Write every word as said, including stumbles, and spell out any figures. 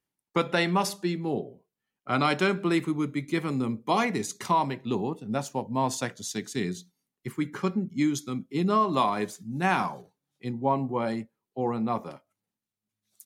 but they must be more. And I don't believe we would be given them by this karmic Lord, and that's what Mars Sector six is, if we couldn't use them in our lives now in one way or another.